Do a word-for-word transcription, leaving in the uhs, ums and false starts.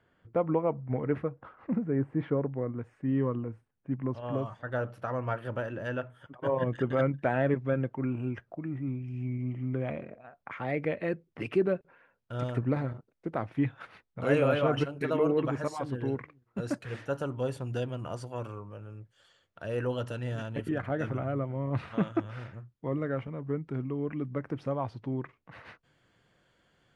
ده بلغة مقرفة زي السي شارب ولا السي ولا السي بلس اه، بلس. حاجة بتتعامل مع غباء الآلة. اه تبقى انت عارف بقى ان كل كل حاجة قد كده تكتب اه، لها تتعب فيها. يا راجل ايوه انا ايوه، شغال عشان كده هلو برضو وورد بحس سبع ان سطور. سكريبتات البايثون دايما اصغر من اي لغة تانية يعني في اي حاجة في الكتابة. العالم اه. اه اه اه. بقول لك عشان ابرنت هلو وورلد بكتب سبع سطور.